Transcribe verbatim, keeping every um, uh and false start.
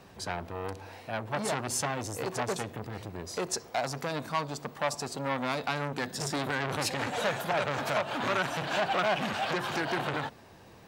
example, uh, what yeah. sort of size is the it's, prostate it's, compared to this? It's, as a gynecologist, the prostate's an organ I, I don't get to see very much. but, uh, but, uh, but, different, different.